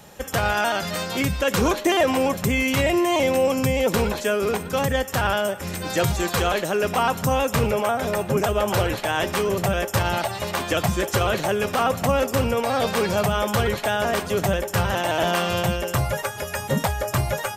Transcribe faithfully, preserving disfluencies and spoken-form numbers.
इत झूठे मुठी एने ओने हुचल करता, जब से चढ़ल बा फगुनवा बुढ़वा मल्टा जोहता, जब से चढ़ल बा फगुनवा बुढ़वा मल्टा जोहता।